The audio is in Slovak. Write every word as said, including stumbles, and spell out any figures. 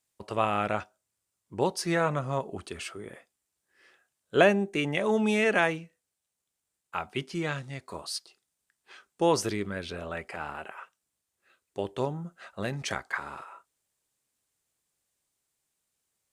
tvára. Bocian ho utešuje. Len ty neumieraj. A vytiahne kosť. Pozrime, že lekára. Potom len čaká.